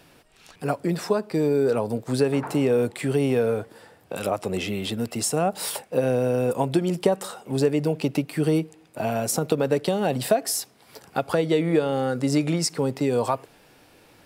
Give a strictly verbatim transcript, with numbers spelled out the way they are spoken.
Alors, une fois que... Alors, donc, vous avez été euh, curé... Euh, alors, attendez, j'ai noté ça. Euh, en deux mille quatre, vous avez donc été curé à Saint-Thomas d'Aquin, à Halifax. Après, il y a eu un, des églises qui ont été euh, rappelées.